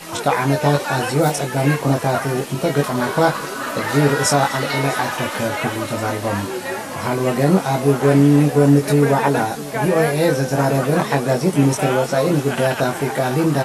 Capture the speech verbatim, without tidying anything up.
استعمتات أزيوات أجمع كنتات انتجت معها تجير إساء الإله أتذكر كل تزاربهم هل وجن أبو جن جنتي وعلى يو إيه زجرة بين حجازيت مستر وسائل قدرات أفريقيا ليندا